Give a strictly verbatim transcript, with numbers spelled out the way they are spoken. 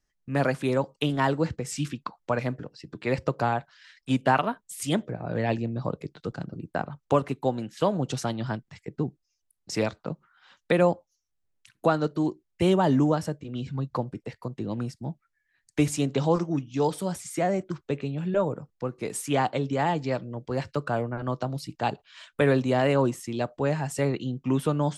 Me refiero en algo específico. Por ejemplo, si tú quieres tocar guitarra, siempre va a haber alguien mejor que tú tocando guitarra, porque comenzó muchos años antes que tú, ¿cierto? Pero cuando tú te evalúas a ti mismo y compites contigo mismo, te sientes orgulloso, así sea de tus pequeños logros, porque si el día de ayer no podías tocar una nota musical, pero el día de hoy sí la puedes hacer, incluso no,